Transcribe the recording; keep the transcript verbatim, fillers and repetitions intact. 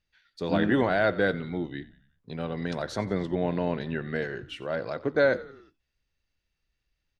So like, mm-hmm. if you're gonna add that in the movie, you know what I mean? Like something's going on in your marriage, right? Like put that